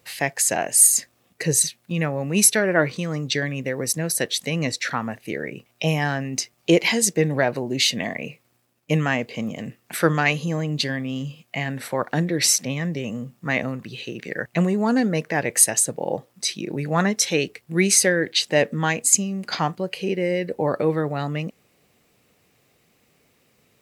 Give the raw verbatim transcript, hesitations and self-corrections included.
affects us. Because, you know, when we started our healing journey, there was no such thing as trauma theory. And it has been revolutionary, in my opinion, for my healing journey and for understanding my own behavior. And we want to make that accessible to you. We want to take research that might seem complicated or overwhelming